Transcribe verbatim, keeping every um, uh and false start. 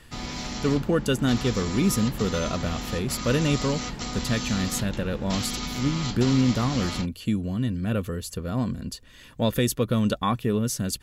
The report does not give a reason for the about-face, but in April, the tech giant said that it lost three billion dollars in Q one in metaverse development. While Facebook-owned Oculus has